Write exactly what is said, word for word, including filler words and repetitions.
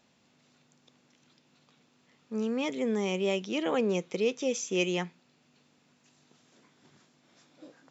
немедленное реагирование третья серия